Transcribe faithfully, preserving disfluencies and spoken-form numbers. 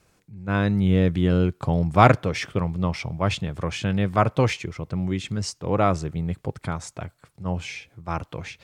na niewielką wartość, którą wnoszą. Właśnie wnoszenie wartości. Już o tym mówiliśmy sto razy w innych podcastach. Wnoś wartość.